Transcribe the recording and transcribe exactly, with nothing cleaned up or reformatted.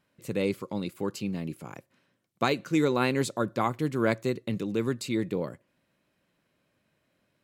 today for only fourteen ninety-five. Bite Clear aligners are doctor-directed and delivered to your door.